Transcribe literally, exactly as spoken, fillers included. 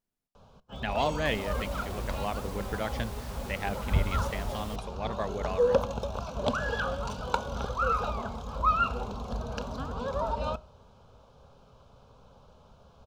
Now already, I think if you look at a lot of the wood production, they have Canadian stamps on them, so a lot of our wood already.